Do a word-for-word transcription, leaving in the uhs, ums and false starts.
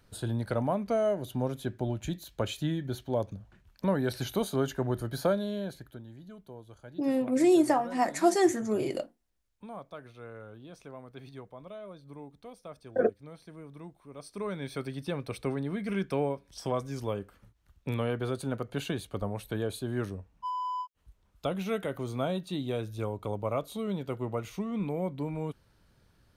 После некроманта вы сможете получить почти бесплатно. Ну, если что, ссылочка будет в описании. Если кто не видел, то заходите. 嗯，不是印象派，超现实主义的。 Ну, а также, если вам это видео понравилось вдруг, то ставьте лайк. Но если вы вдруг расстроены все-таки тем, то, что вы не выиграли, то с вас дизлайк. Но и обязательно подпишись, потому что я все вижу. Также, как вы знаете, я сделал коллаборацию, не такую большую, но думаю...